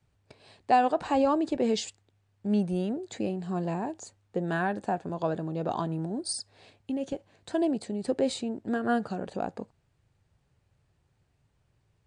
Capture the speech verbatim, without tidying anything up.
در واقع پیامی که بهش میدیم توی این حالت به مرد طرف مقابلمون یا به آنیموس اینه که تو نمیتونی، تو بشین، من, من کار رو تو باید بکن.